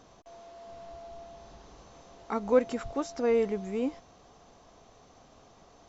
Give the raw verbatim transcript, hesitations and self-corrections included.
а горький вкус твоей любви